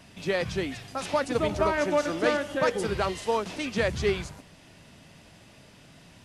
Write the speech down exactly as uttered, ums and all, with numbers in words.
D J Cheese. That's quite enough introductions from me. Back to the dance floor. D J Cheese.